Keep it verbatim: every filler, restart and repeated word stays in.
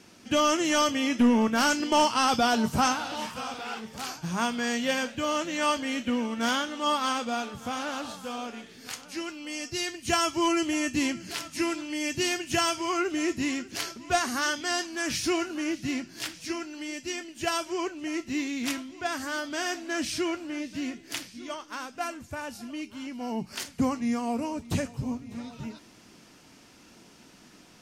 دنیا میدونن ما ابوالفضل، همه دنیا میدونن ما ابوالفضل داریم. جون میدیم جوون میدیم، جون میدیم جوون میدیم، به همه نشون میدیم. جون میدیم جوون میدیم، به همه نشون میدیم. یا ابوالفضل میگیم و دنیا رو تکون میدیم.